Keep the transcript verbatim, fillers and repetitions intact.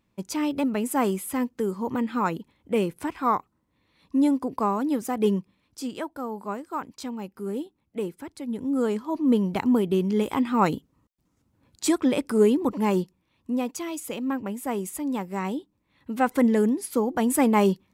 trai đem bánh dày sang từ hôm ăn hỏi để phát họ. Nhưng cũng có nhiều gia đình chỉ yêu cầu gói gọn trong ngày cưới để phát cho những người hôm mình đã mời đến lễ ăn hỏi. Trước lễ cưới một ngày, nhà trai sẽ mang bánh dày sang nhà gái, và phần lớn số bánh dày này